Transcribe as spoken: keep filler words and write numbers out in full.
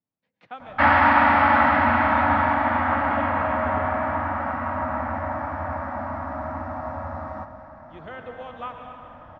Come in. You heard the word lock?